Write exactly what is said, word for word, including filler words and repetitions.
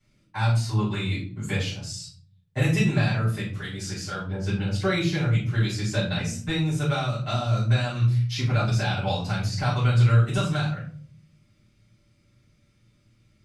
absolutely vicious. And it didn't matter if they'd previously served in his administration or he'd previously said nice things about uh, them. She put out this ad of all the times he's complimented her. It doesn't matter.